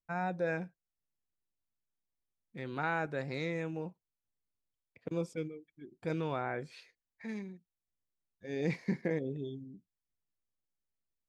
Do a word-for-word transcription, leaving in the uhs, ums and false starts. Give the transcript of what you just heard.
Nada, remada, remo. Eu não sei o nome. de- Canoagem. É.